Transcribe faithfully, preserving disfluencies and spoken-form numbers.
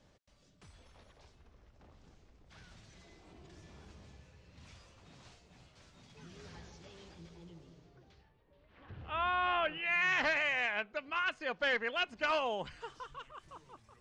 Oh yeah! Demacia, baby, let's go!